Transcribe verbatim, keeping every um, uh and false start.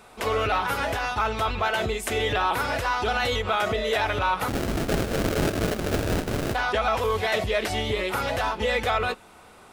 Golola, alman bana misila, jona iba miliar la. Jaba ko gai fierji ye, ye galon.